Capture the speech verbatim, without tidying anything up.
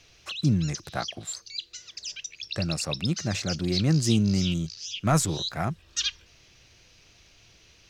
innych ptaków. Ten osobnik naśladuje między innymi mazurka,